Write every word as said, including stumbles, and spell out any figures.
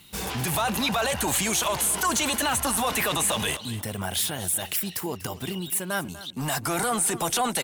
Dwa dni baletów już od sto dziewiętnaście złotych od osoby. Intermarché zakwitło dobrymi cenami. Na gorący początek